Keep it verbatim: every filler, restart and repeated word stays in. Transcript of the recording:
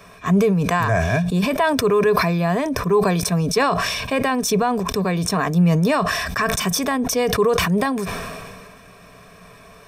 안 됩니다. 네. 이 해당 도로를 관리하는 도로관리청이죠. 해당 지방국토관리청 아니면요. 각 자치단체 도로 담당 부